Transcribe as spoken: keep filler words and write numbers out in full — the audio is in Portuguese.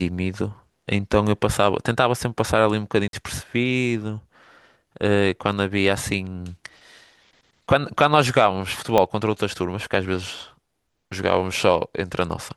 tímido, então eu passava, tentava sempre passar ali um bocadinho despercebido, eh, quando havia assim, quando, quando nós jogávamos futebol contra outras turmas, porque às vezes jogávamos só entre a nossa.